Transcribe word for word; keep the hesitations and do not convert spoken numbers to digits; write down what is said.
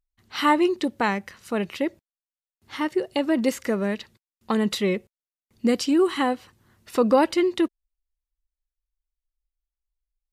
Having to pack for a trip? Have you ever discovered on a trip that you have forgotten to